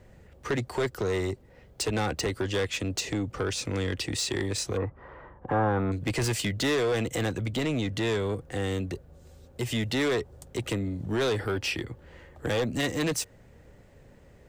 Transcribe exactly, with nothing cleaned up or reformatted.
pretty quickly to not take rejection too personally or too seriously. Um, because if you do, and, and at the beginning you do, and if you do it, it can really hurt you, right? And, and it's